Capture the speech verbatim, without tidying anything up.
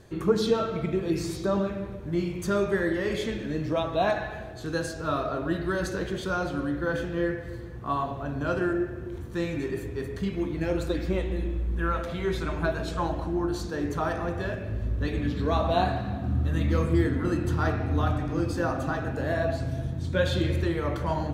Push up, you can do a stomach, knee, toe variation and then drop back. So that's uh, a regress exercise or regression there. Um, another thing that if, if people, you notice they can't do, they're up here so they don't have that strong core to stay tight like that. They can just drop back and then go here and really tight, lock the glutes out, tighten up the abs, especially if they are prone